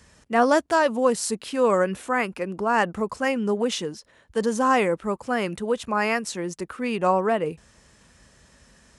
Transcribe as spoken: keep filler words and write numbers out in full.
Now let thy voice secure and frank and glad proclaim the wishes, the desire proclaim, to which my answer is decreed already.